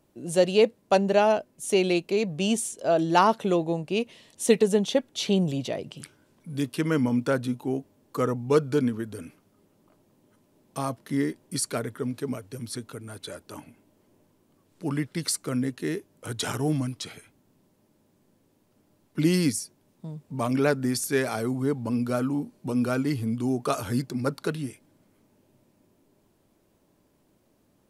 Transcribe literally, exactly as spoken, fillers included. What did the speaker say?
ज़रिए पंद्रह से लेके बीस लाख लोगों की सिटीजनशिप छीन ली जाएगी। देखिए, मैं ममता जी को करबद्ध निवेदन आपके इस कार्यक्रम के माध्यम से करना चाहता हूं। पॉलिटिक्स करने के हजारों मंच है, प्लीज बांग्लादेश से आए हुए बंगालू बंगाली हिंदुओं का अहित मत करिए।